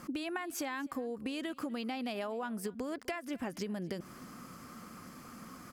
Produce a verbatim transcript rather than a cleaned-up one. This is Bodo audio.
बे मानसिया आंखौ बे रोखोमै नायनायाव आं जोबोद गाज्रि फाज्रि मोनदों।